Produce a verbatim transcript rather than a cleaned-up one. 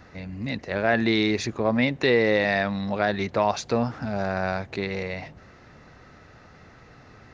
E niente, il rally sicuramente è un rally tosto, eh, che